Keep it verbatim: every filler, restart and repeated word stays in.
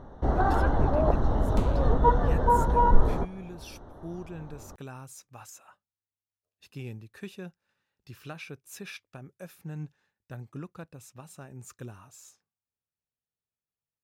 betraten die Lindensaat jetzt ein kühles, sprudelndes Glas Wasser. Ich gehe in die Küche, die Flasche zischt beim Öffnen, dann gluckert das Wasser ins Glas.